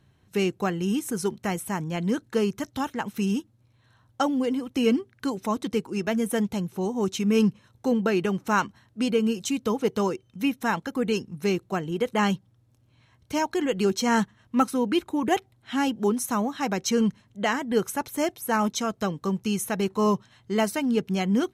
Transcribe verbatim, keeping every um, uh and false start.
về quản lý sử dụng tài sản nhà nước gây thất thoát lãng phí. Ông Nguyễn Hữu Tiến, cựu Phó Chủ tịch Ủy ban nhân dân thành phố Hồ Chí Minh cùng bảy đồng phạm bị đề nghị truy tố về tội vi phạm các quy định về quản lý đất đai. Theo kết luận điều tra, mặc dù biết khu đất hai bốn sáu Hai Bà Trưng đã được sắp xếp giao cho Tổng công ty Sabeco là doanh nghiệp nhà nước